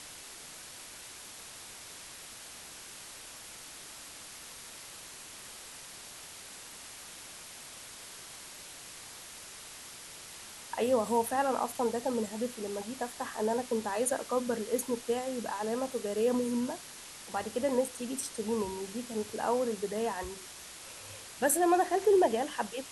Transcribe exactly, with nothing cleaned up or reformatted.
ايوه، هو فعلا اصلا ده كان من هدفي لما جيت افتح، ان انا كنت عايزه اكبر الاسم بتاعي يبقى علامه تجاريه مهمه، وبعد كده الناس تيجي تشتري مني. دي كانت الاول البدايه عندي. بس لما دخلت المجال حبيت